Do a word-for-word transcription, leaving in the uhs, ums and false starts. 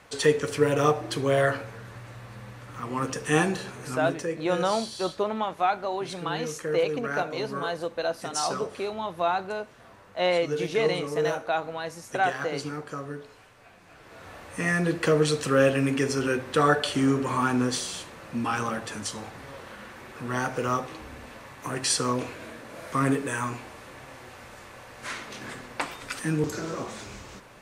Take the thread up to where I want it to end. Sabe? E eu não, eu tô numa vaga hoje mais técnica mesmo, mais operacional do que uma vaga é, de gerência, né? Um cargo mais estratégico. And it covers the thread and it gives it a dark hue behind this mylar tinsel. Wrap it up like so, bind it down, and we'll cut it off.